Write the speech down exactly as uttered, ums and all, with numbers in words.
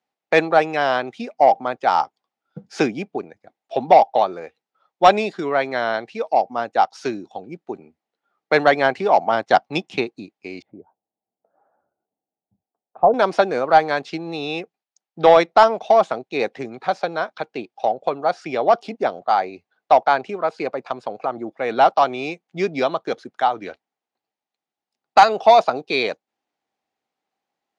เป็นรายงานที่ออกมาจากสื่อญี่ปุ่นนะครับผมบอกก่อนเลยว่านี่คือรายงานที่ออกมาจากสื่อของญี่ปุ่นเป็นรายงานที่ออกมาจากนิเคอิเอเชียเขานำเสนอรายงานชิ้นนี้โดยตั้งข้อสังเกตถึงทัศนคติของคนรัสเซียว่าคิดอย่างไรต่อการที่รัสเซียไปทำสงครามยูเครนแล้วตอนนี้ยืดเยื้อมาเกือบสิบเก้าเดือนตั้งข้อสังเกต